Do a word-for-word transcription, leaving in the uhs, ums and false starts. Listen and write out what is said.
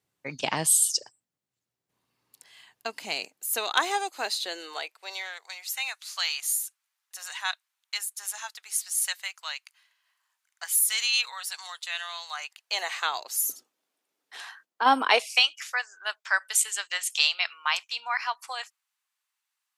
guest. Okay, so I have a question. Like when you're when you're saying a place, does it have is does it have to be specific, like a city, or is it more general, like in a house? Um, I think for the purposes of this game, it might be more helpful if